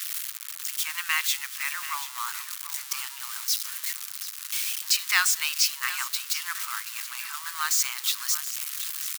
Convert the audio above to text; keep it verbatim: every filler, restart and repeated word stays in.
I can't imagine a better role model than Daniel Ellsberg. In two thousand eighteen, I held a dinner party at my home in Los Angeles